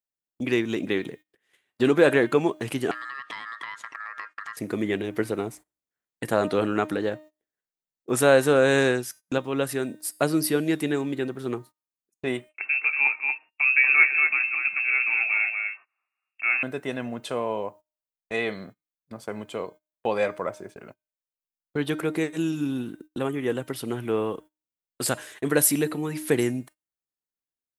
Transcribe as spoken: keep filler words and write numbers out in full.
Increíble, increíble. Yo no podía creer cómo, es que ya cinco millones de personas estaban todos en una playa. O sea, eso es la población. Asunción ya tiene un millón de personas. Sí, realmente tiene mucho, em, no sé, mucho poder, por así decirlo. Pero yo creo que el- la mayoría de las personas lo... O sea, en Brasil es como diferente.